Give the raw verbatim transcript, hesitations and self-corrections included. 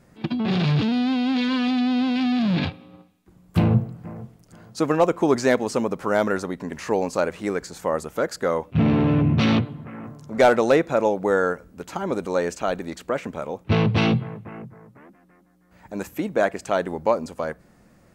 So for another cool example of some of the parameters that we can control inside of Helix as far as effects go, we've got a delay pedal where the time of the delay is tied to the expression pedal, and the feedback is tied to a button. So if I